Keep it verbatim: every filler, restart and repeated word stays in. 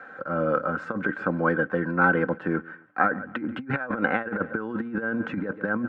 a, a subject some way that they're not able to. Uh, do, do you have an added ability then to get them